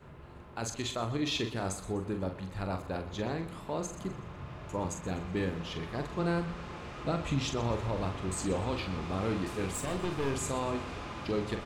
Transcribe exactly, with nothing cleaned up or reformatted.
از کشورهای شکست خورده و بی‌طرف در جنگ خواست که فرانس در برن شرکت کنند و پیشنهادها و توصیه‌هاشون رو برای ارسال به ورسای، جایی که